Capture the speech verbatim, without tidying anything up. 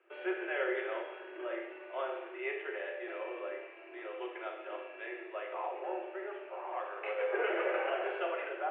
sitting there, you know, like on the internet, you know, like, you know, looking up dumb things like, oh, world's biggest frog or whatever. Like there's somebody in the back.